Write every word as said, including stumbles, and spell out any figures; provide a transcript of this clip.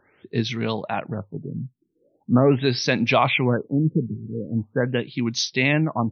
Israel at Rephidim. Moses sent Joshua into battle and said that he would stand on